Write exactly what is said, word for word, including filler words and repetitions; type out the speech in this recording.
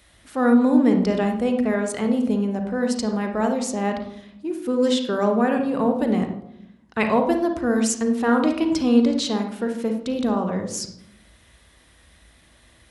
For a moment did I think there was anything in the purse till my brother said, "You foolish girl, why don't you open it?" I opened the purse and found it contained a check for fifty dollars.